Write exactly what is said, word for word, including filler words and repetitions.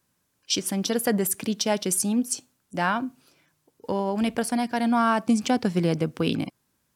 și să încerci să descrii ceea ce simți, da? Unei persoane care nu a atins niciodată o felie de pâine.